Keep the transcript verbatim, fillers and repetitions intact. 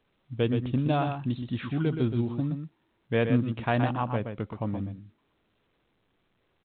Wenn die Kinder nicht die Schule besuchen, werden sie keine Arbeit bekommen.